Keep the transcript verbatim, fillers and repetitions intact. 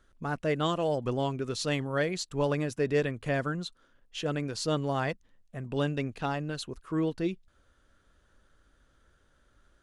Might they not all belong to the same race, dwelling as they did in caverns, shunning the sunlight, and blending kindness with cruelty?